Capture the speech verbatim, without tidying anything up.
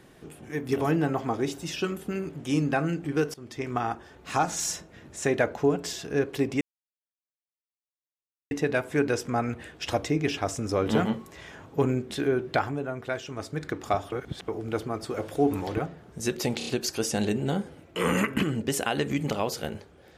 Wir wollen dann nochmal richtig schimpfen, gehen dann über zum Thema Hass. Seyda Kurt äh, plädiert ja dafür, dass man strategisch hassen sollte. Mhm. Und äh, da haben wir dann gleich schon was mitgebracht, um das mal zu erproben, oder? siebzehn Clips Christian Lindner, bis alle wütend rausrennen.